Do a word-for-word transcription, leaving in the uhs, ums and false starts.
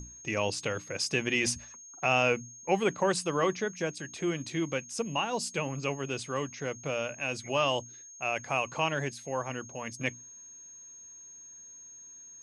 the All-Star festivities. Uh, over the course of the road trip, Jets are two and two, but some milestones over this road trip uh, as well. Uh, Kyle Connor hits four hundred points. Nick